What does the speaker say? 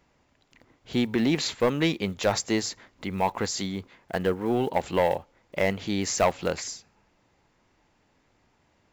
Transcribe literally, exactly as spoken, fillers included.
He believes firmly in justice, democracy, and the rule of law, and he is selfless.